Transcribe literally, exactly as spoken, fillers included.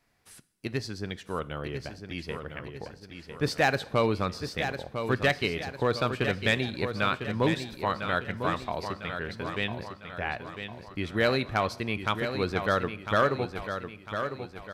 This is an extraordinary this event, these Abraham Accords. The status quo is unsustainable. For decades, the core assumption of many, if not most, American foreign policy thinkers has been that the Israeli-Palestinian conflict was a veritable